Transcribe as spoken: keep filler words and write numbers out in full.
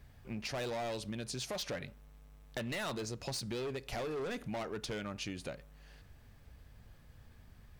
and Trey Lyles' minutes is frustrating. And now there's a possibility that Kelly Olynyk might return on Tuesday.